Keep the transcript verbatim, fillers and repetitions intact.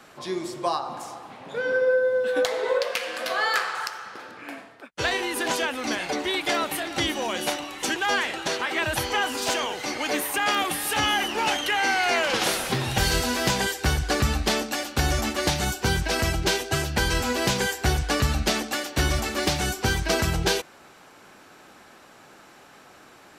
Juice box. Ladies and gentlemen, B-girls and B-boys, tonight I got a special show with the Southside Rockers!